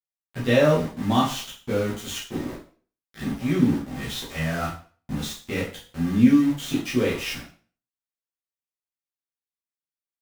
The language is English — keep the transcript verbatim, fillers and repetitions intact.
Adele must go to school, and you, Miss Eyre, must get a new situation.